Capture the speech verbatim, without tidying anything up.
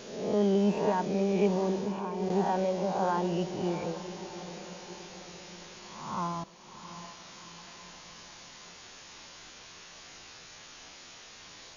Lease पे आपने मुझे बोल हाँ गीता मेरे से सवाल भी किए थे। हाँ